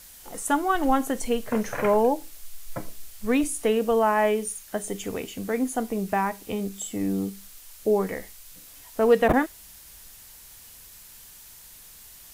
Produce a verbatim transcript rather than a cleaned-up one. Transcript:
Someone wants to take control, restabilize a situation, bring something back into order. But with the Hermit,